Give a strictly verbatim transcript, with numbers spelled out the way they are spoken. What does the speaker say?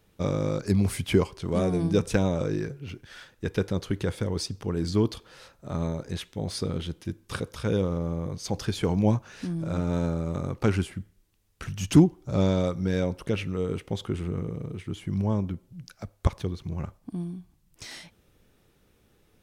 euh, et mon futur, tu vois, mmh. de me dire tiens, il euh, y a peut-être un truc à faire aussi pour les autres. Euh, et je pense, euh, j'étais très très euh, centré sur moi. Mmh. Euh, pas que je suis plus du tout, euh, mais en tout cas, je, le, je pense que je, je le suis moins de, à partir de ce moment-là. Mmh.